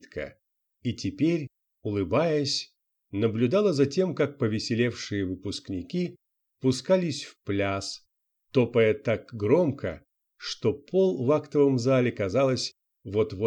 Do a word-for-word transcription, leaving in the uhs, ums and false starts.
и теперь, улыбаясь, наблюдала за тем, как повеселевшие выпускники пускались в пляс, топая так громко, что пол в актовом зале, казалось, вот-вот